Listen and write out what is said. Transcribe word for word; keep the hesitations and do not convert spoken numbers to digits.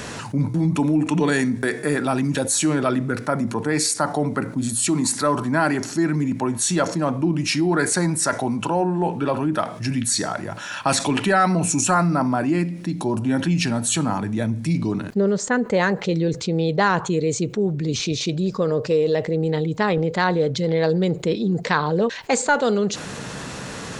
Un punto molto dolente è la limitazione della libertà di protesta con perquisizioni straordinarie e fermi di polizia fino a dodici ore senza controllo dell'autorità giudiziaria. Ascoltiamo Susanna Marietti, coordinatrice nazionale di Antigone. Nonostante anche gli ultimi dati resi pubblici ci dicono che la criminalità in Italia è generalmente in calo, è stato annunciato